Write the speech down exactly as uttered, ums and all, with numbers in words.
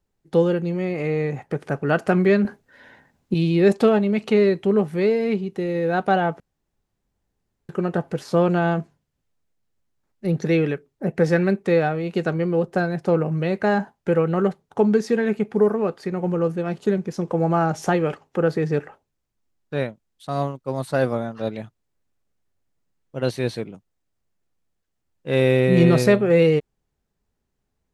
Todo el anime es espectacular también. Y de estos animes que tú los ves y te da para hablar con otras personas, increíble. Especialmente a mí que también me gustan estos los mechas, pero no los convencionales que es puro robot, sino como los de Evangelion que son como más cyber, por así decirlo. Sí, son como cyborg en realidad, por así decirlo. Y no sé, Eh, eh,